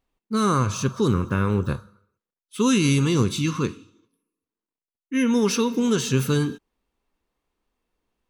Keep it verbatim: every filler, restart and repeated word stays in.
那是不能耽误的，所以没有机会。日暮收工的时分，